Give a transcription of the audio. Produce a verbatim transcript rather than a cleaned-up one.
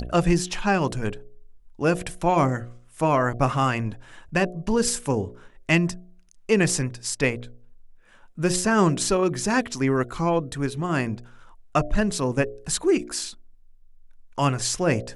of his childhood, left far, far behind that blissful and innocent state. The sound so exactly recalled to his mind a pencil that squeaks on a slate.